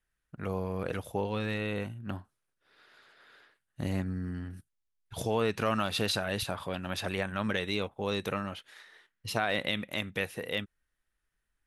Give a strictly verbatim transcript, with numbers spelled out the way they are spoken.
Lo, el juego de... No. Em, Juego de Tronos, esa, esa, joder, no me salía el nombre, tío. Juego de Tronos. Esa, em- empecé,